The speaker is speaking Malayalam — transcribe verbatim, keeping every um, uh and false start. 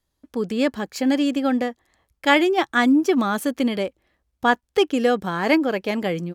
പുതിയ ഭക്ഷണരീതി കൊണ്ട് കഴിഞ്ഞ അഞ്ച് മാസത്തിനിടെ പത്ത് കിലോ ഭാരം കുറയ്ക്കാൻ കഴിഞ്ഞു.